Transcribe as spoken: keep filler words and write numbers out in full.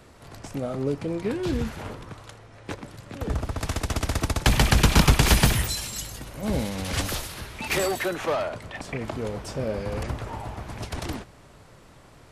It's not looking good. Hmm. Kill confirmed. Take your tag.